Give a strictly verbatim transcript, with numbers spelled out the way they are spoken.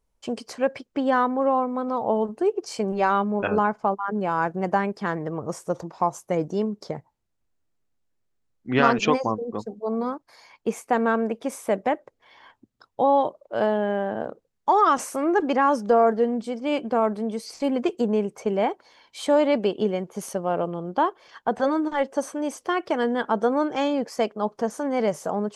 Çünkü tropik bir yağmur ormanı olduğu için Evet. yağmurlar falan yağar. Neden kendimi ıslatıp hasta edeyim ki? Yani çok Magnezyum mantıklı. çubuğunu istememdeki sebep o e, o aslında biraz dördüncülü, dördüncüsüyle de iniltili. Şöyle bir ilintisi var onun da. Adanın haritasını isterken hani adanın en yüksek noktası neresi? Onu